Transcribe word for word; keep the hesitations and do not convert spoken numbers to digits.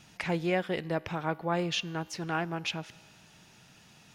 Karriere in der paraguayischen Nationalmannschaft